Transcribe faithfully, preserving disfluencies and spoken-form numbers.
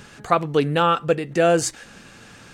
Probably not, but it does